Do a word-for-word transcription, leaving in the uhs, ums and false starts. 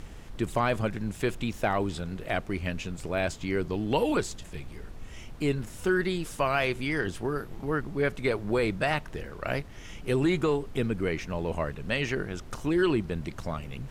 to five hundred fifty thousand apprehensions last year, the lowest figure in thirty-five years. We're, we're, we have to get way back there, right? Illegal immigration, although hard to measure, has clearly been declining.